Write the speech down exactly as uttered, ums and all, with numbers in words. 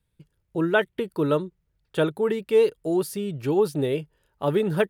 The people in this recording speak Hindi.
उल्लाट्टीकुलम, चलकुडी के ओ सी जोस ने अविन्हट